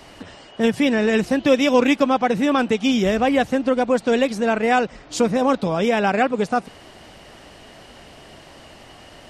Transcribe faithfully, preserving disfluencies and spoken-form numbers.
En fin, el, el centro de Diego Rico me ha parecido mantequilla, ¿eh? Vaya centro que ha puesto el ex de la Real Sociedad, bueno, todavía de la Real, porque está